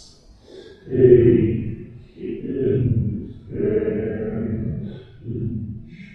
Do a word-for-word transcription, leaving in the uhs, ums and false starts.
Take him,